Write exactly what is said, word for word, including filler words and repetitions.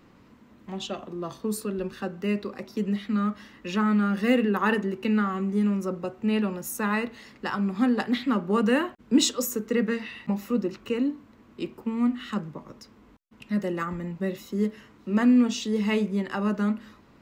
ما شاء الله. خلصوا المخدات، واكيد نحن رجعنا غير العرض اللي كنا عاملينه وظبطنا لهم السعر، لانه هلا نحن بوضع مش قصه ربح، مفروض الكل يكون حد بعض. هذا اللي عم نمر فيه، منه شيء هين ابدا،